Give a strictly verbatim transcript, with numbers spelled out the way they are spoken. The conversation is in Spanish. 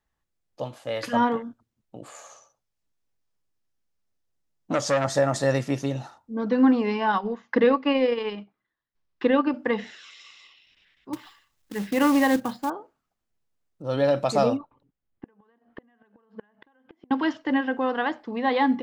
Entonces, tampoco, Claro, uf, no sé, no sé, no sé, difícil. no tengo ni idea. Uf, creo que creo que pref uf, prefiero olvidar el pasado Olvidar el que vivo, pasado. pero poder tener recuerdos otra vez. Claro, es que si no puedes tener recuerdo otra vez, tu vida ya en